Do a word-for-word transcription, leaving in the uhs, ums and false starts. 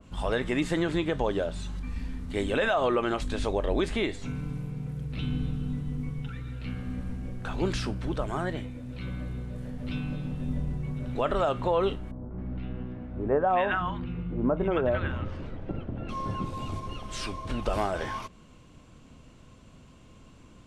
Joder, qué diseños ni qué pollas. Que yo le he dado lo menos tres o cuatro whiskies. Cago en su puta madre. Cuatro de alcohol. Y le he dado, le he dado y me ha tenido que dar. Su puta madre.